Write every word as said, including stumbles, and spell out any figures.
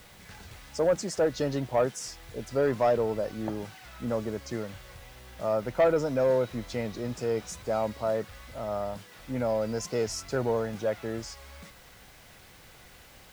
So once you start changing parts, it's very vital that you, you know, get a tune. Uh, the car doesn't know if you've changed intakes, downpipe, uh, you know, in this case, turbo or injectors.